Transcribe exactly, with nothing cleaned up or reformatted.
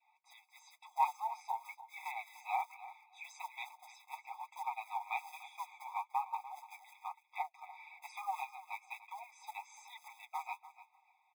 D'ici trois ans, semble irréalisable. Swissair considère qu'un retour à la normale ne se fera pas avant deux mille vingt-quatre. Et selon la Zeit Zeitung, si la cible n'est pas atteinte,